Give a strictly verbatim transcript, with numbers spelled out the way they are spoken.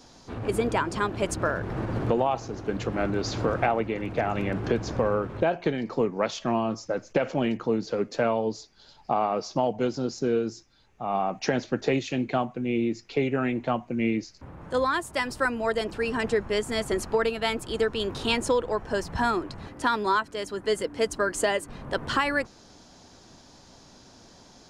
is in downtown Pittsburgh. The loss has been tremendous for Allegheny County and Pittsburgh. That could include restaurants. That definitely includes hotels, uh, small businesses, uh, transportation companies, catering companies. The loss stems from more than three hundred business and sporting events either being canceled or postponed. Tom Loftus with Visit Pittsburgh says the Pirates